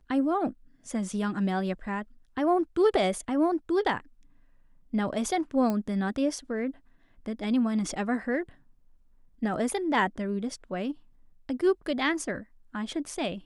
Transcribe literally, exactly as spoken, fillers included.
"I won't," says young Amelia Pratt. "I won't do this. I won't do that." Now isn't won't the naughtiest word that anyone has ever heard? Now isn't that the rudest way? A goop could answer, I should say.